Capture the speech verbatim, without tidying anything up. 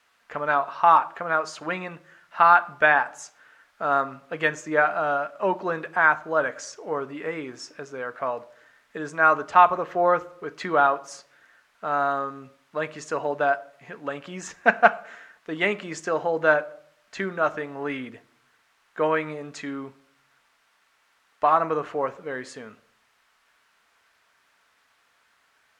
coming out hot, coming out swinging hot bats um, against the uh, Oakland Athletics, or the A's as they are called. It is now the top of the fourth with two outs. Um, Yankees still hold that. Yankees? The Yankees still hold that two nothing lead going into bottom of the fourth very soon.